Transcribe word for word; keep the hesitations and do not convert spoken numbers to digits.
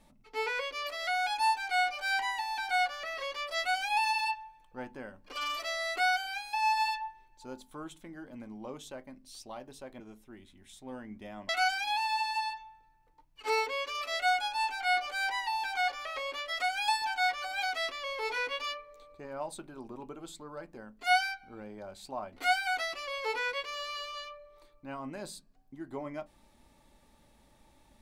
Right there. So that's first finger and then low second, slide the second to the three, so you're slurring down. Okay, I also did a little bit of a slur right there, or a uh, slide. Now on this, you're going up.